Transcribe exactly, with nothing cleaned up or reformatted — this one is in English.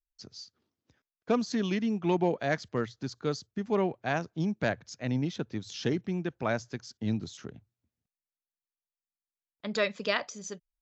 Come see leading global experts discuss pivotal impacts and initiatives shaping the plastics industry. And don't forget to subscribe